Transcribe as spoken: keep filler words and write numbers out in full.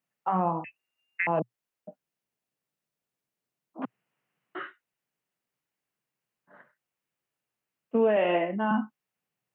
Ờ, ờ.对，那